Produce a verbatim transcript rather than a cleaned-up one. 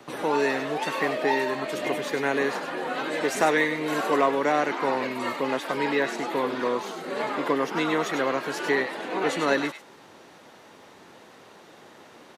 De mucha gente, de muchos profesionales que saben colaborar con, con las familias y con los, y con los niños, y la verdad es que es una delicia.